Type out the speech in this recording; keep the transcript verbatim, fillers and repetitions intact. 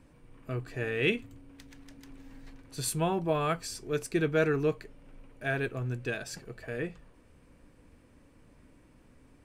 Okay. It's a small box. Let's get a better look at it on the desk. Okay.